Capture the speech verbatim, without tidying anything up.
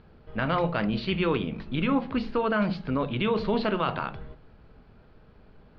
長岡西病院医療福祉相談室の医療ソーシャルワーカー。